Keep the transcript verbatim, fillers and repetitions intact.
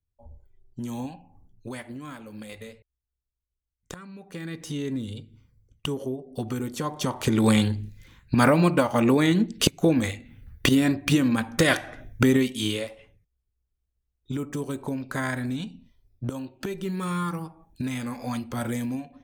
nyo wek nywal omede. Tam mukene tye ni tuku obedo cok cok ki lweny maromo doko lweny ki kume pien piem matek bedo iye. Lutuk i kum kare ni dong pe gimaro neno ony pa remo